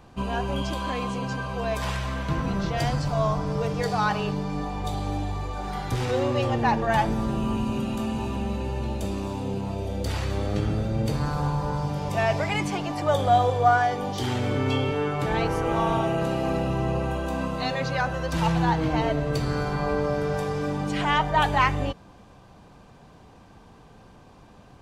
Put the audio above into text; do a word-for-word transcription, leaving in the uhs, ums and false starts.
Nothing too crazy, too quick. Be gentle with your body. Moving with that breath. Good. We're going to take it to a low lunge. Nice and long. Energy out through the top of that head. Tap that back knee.